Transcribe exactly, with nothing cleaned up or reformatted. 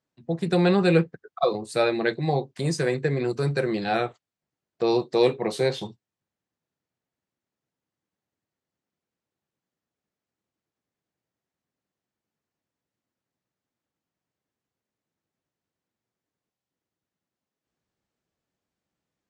Un poquito menos de lo esperado, o sea, demoré como quince veinte minutos en terminar todo, todo el proceso.